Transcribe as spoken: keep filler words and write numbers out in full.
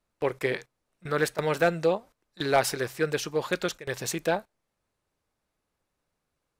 porque no le estamos dando la selección de subobjetos que necesita